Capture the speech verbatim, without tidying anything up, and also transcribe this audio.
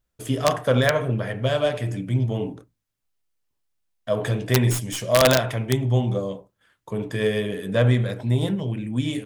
في اكتر لعبه كنت بحبها بقى كانت البينج بونج، او كان تنس، مش اه لا كان بينج بونج اه. كنت، ده بيبقى اتنين والوي